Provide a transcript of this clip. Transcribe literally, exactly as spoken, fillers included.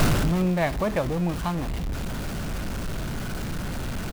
มึงแดกก๋วยเตี๋ยวด้วยมือข้างไหน